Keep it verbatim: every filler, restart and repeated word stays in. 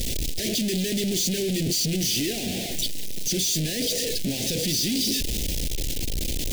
Akken llan imusnawen-nnes n ujya, tusnakt neɣ tafizikt.